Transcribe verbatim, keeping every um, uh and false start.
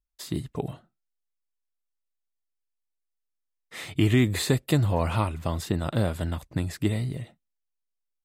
Si på. I ryggsäcken har Halvan sina övernattningsgrejer.